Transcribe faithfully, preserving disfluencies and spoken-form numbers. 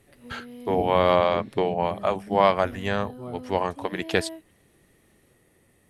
pour, euh, pour avoir un lien ou avoir une communication